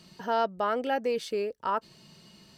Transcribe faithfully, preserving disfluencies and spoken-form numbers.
बाङ्ग्लादेशे